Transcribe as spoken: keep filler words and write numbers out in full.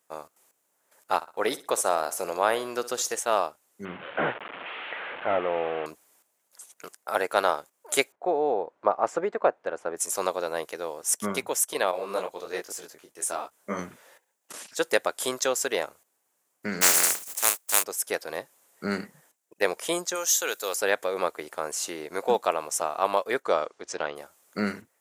ああ、俺一個さ、そのマインドとしてさ、うん、あのー、あれかな、結構、まあ遊びとかやったらさ別にそんなことはないけど、好き、うん、結構好きな女の子とデートするときってさ、うん、ちょっとやっぱ緊張するやん、うんうん、ちゃん、ちゃんと好きやとね、うん、でも緊張しとるとそれやっぱうまくいかんし、向こうからもさあんまよくは映らんやん、うん、